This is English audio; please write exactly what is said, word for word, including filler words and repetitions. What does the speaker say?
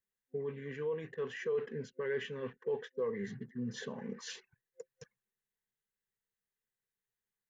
He would usually tell short inspirational folk stories between songs.